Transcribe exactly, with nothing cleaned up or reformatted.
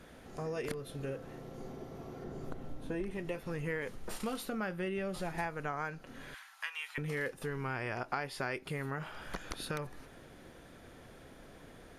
I'll let you listen to it. So you can definitely hear it. Most of my videos I have it on, and you can hear it through my uh, eyesight camera. So